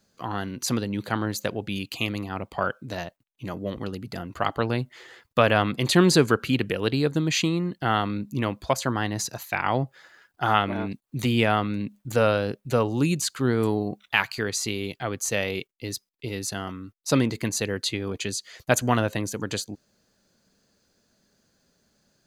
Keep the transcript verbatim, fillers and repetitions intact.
on some of the newcomers that will be camming out a part that, you know, won't really be done properly. But um, in terms of repeatability of the machine, um, you know, plus or minus a thou, um, yeah. the um, the the lead screw accuracy, I would say, is is um, something to consider too. Which is that's one of the things that we're just